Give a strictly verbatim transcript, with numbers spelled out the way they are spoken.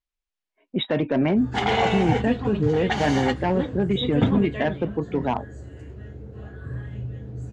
Històricament, els militars brasileños van heretar les tradicions militars de Portugal.